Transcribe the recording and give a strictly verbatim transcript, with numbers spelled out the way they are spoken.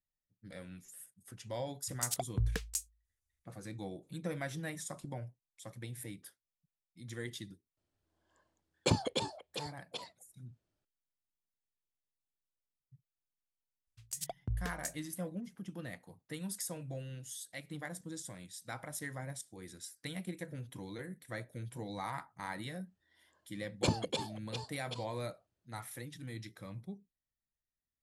É um f- futebol que você mata os outros pra fazer gol. Então, imagina isso, só que bom. Só que bem feito. E divertido. Cara, é, assim, cara, existem algum tipo de boneco. Tem uns que são bons. É que tem várias posições. Dá pra ser várias coisas. Tem aquele que é controller, que vai controlar a área. Que ele é bom em manter a bola na frente do meio de campo.